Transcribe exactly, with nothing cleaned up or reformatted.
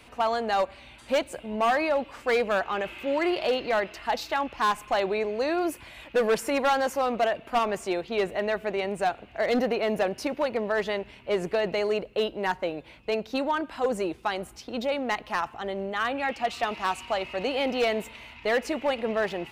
McClellan, though, hits Mario Craver on a forty-eight yard touchdown pass play. We lose the receiver on this one, but I promise you, he is in there for the end zone, or into the end zone. Two-point conversion is good. They lead eight nothing. Then Kewan Posey finds T J Metcalf on a nine yard touchdown pass play for the Indians. Their two-point conversion